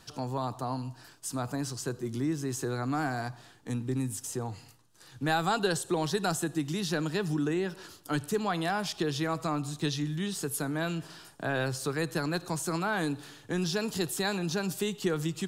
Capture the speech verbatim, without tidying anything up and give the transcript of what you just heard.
qu'on va entendre ce matin sur cette église et c'est vraiment euh, une bénédiction. Mais avant de se plonger dans cette église, j'aimerais vous lire un témoignage que j'ai entendu, que j'ai lu cette semaine euh, sur Internet concernant une, une jeune chrétienne, une jeune fille qui a vécu